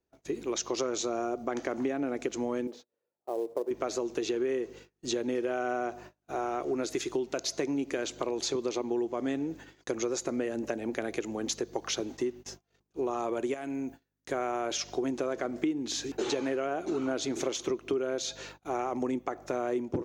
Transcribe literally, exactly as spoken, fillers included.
en fi, les coses van canviant. En aquests moments el propi pas del T G V genera unes dificultats tècniques per al seu desenvolupament que nosaltres també entenem que en aquests moments té poc sentit. La variant que es comenta de Campins genera unes infraestructures amb un impacte important